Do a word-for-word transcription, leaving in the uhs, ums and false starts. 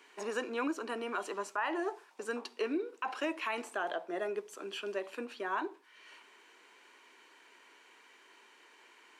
Also wir sind ein junges Unternehmen aus Eberswalde. Wir sind im April kein Start-up mehr, dann gibt es uns schon seit fünf Jahren.